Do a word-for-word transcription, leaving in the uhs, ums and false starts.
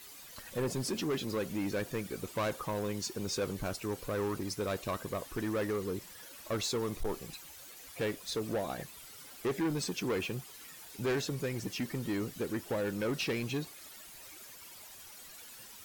And it's in situations like these, I think, that the five callings and the seven pastoral priorities that I talk about pretty regularly are so important. Okay, so why? If you're in the situation, there are some things that you can do that require no changes